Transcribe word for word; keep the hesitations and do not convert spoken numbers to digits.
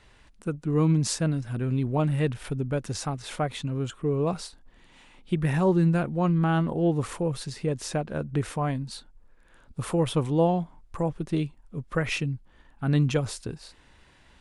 that the Roman Senate had only one head for the better satisfaction of his cruel lust, he beheld in that one man all the forces he had set at defiance, the force of law, property, oppression, and injustice.